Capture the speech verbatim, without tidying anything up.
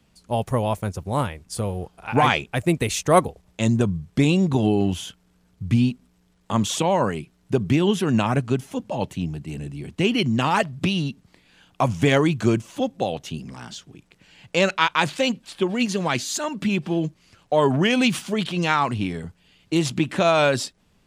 all-pro offensive line. So right. I, I think they struggle. And the Bengals beat, I'm sorry, the Bills are not a good football team at the end of the year. They did not beat a very good football team last week. And I, I think the reason why some people are really freaking out here is because